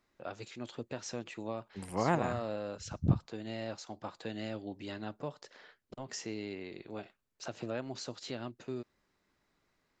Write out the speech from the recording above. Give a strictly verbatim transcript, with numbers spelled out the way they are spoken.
avec une autre personne, tu vois, soit Voilà. euh, sa partenaire, son partenaire ou bien n'importe. Donc c'est, ouais, ça fait vraiment sortir un peu